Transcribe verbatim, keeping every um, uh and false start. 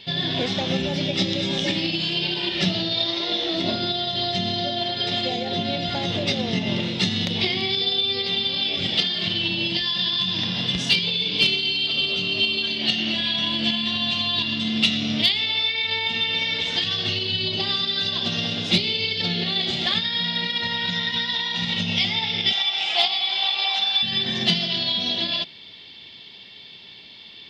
Estamos manifestando si hay algún empate lo...